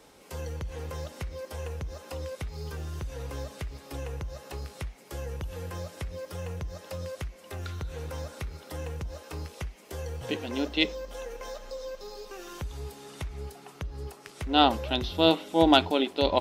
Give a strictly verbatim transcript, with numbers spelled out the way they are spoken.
Annuity. Now transfer from my quality